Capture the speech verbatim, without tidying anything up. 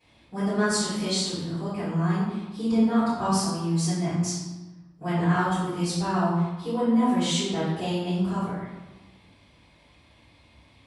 When the master fished with hook and line, he did not also use a net. When out with his bow, he would never shoot at game in cover.